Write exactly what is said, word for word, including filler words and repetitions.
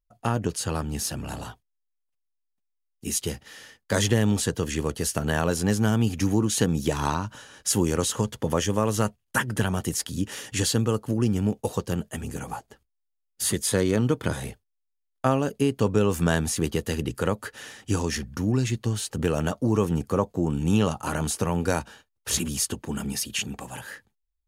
a docela mě semlela. Jistě, každému se to v životě stane, ale z neznámých důvodů jsem já svůj rozchod považoval za tak dramatický, že jsem byl kvůli němu ochoten emigrovat. Sice jen do Prahy, ale i to byl v mém světě tehdy krok, jehož důležitost byla na úrovni kroku Neila Armstronga při výstupu na měsíční povrch.